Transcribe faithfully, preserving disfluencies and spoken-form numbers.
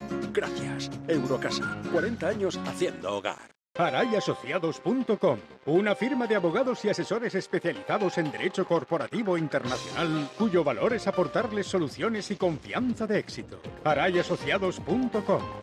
Gracias. Eurocasa. cuarenta años haciendo hogar. Aray Asociados punto com, una firma de abogados y asesores especializados en derecho corporativo internacional, cuyo valor es aportarles soluciones y confianza de éxito. Aray Asociados punto com.